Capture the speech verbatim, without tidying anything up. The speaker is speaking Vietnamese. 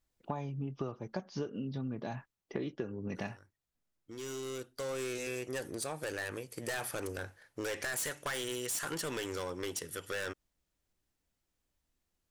quay mới vừa phải cắt dựng cho người ta theo ý tưởng của người ta. À, như tôi nhận job về làm ấy thì đa phần là người ta sẽ quay sẵn cho mình rồi, mình chỉ việc về